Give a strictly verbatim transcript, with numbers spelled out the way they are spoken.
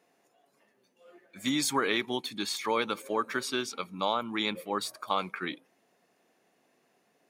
These were able to destroy the fortresses of non-reinforced concrete.